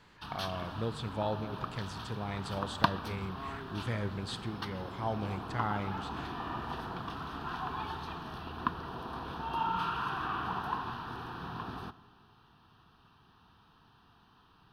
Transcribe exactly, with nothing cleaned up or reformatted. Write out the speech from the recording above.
uh, Milt's involvement with the Kensington Lions All-Star Game. We've had him in studio how many times.